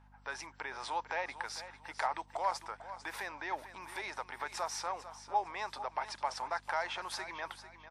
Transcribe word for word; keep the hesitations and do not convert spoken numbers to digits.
Das empresas lotéricas, Ricardo Costa defendeu, em vez da privatização, o aumento da participação da Caixa no segmento